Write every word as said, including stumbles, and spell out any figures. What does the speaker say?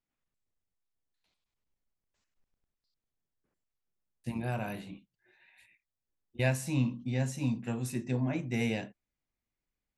Tem garagem. E assim, e assim, para você ter uma ideia,